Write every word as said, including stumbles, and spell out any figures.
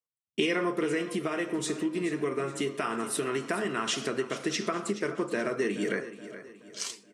Erano presenti varie consuetudini riguardanti età, nazionalità e nascita dei partecipanti per poter aderire.